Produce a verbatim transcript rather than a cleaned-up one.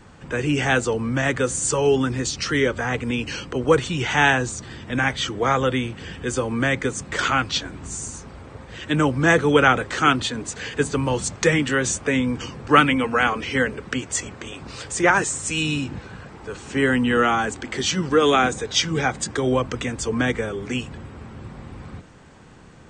that he has Omega's soul in his tree of agony, but what he has in actuality is Omega's conscience. And Omega without a conscience is the most dangerous thing running around here in the B T B. See, I see the fear in your eyes because you realize that you have to go up against Omega Elite.